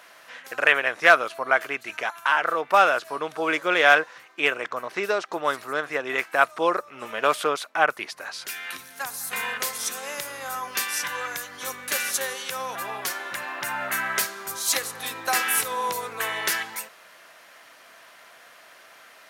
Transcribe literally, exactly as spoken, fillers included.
reverenciados por la crítica, arropadas por un público leal y reconocidos como influencia directa por numerosos artistas. Quizás solo sea un sueño, qué sé yo, si estoy tan solo.